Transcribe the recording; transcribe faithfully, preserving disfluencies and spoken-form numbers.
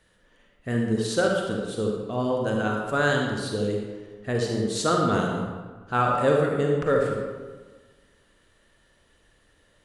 And the substance of all that I find to say has in some manner, however imperfect,